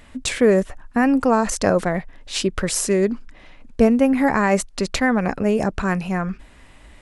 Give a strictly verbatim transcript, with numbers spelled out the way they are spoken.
Truth unglossed over, she pursued, bending her eyes determinately upon him.